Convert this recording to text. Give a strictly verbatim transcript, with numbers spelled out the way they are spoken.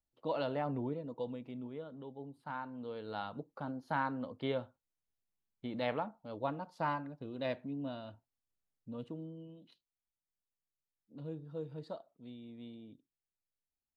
gọi là leo núi này, nó có mấy cái núi ờ, Đô Bông San rồi là Bukhan San nọ kia thì đẹp lắm, Wan Nat San các thứ đẹp, nhưng mà nói chung hơi hơi hơi sợ vì vì